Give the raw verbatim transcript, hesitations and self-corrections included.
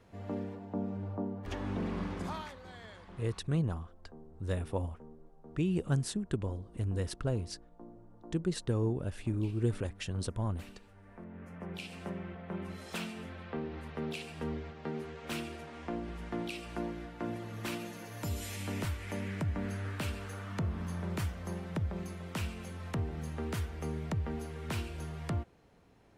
It may not, therefore, be unsuitable in this place to bestow a few reflections upon it.